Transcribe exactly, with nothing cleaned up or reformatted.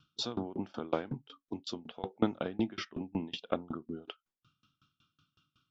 Die Fässer wurden verleimt und zum Trocknen einige Stunden nicht angerührt.